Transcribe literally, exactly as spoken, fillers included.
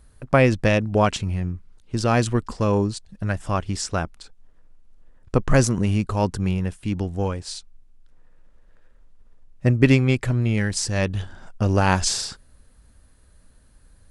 I sat by his bed watching him. His eyes were closed, and I thought he slept. But presently he called to me in a feeble voice, and bidding me come near, said, "Alas,